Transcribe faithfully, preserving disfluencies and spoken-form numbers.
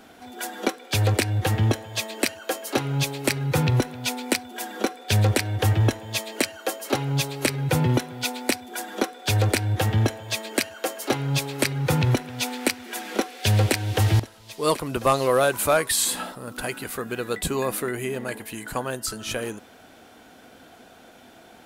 Welcome to Bungalow Road, folks. I'm going to take you for a bit of a tour through here, make a few comments and show you the